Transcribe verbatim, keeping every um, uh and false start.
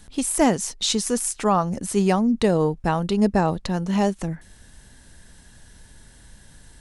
He says she's as strong as a young doe bounding about on the heather.